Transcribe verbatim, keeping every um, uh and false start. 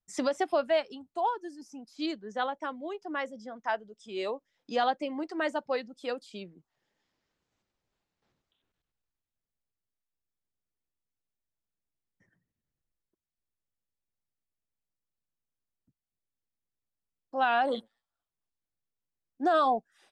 se você for ver, em todos os sentidos, ela tá muito mais adiantada do que eu e ela tem muito mais apoio do que eu tive. Claro. Não,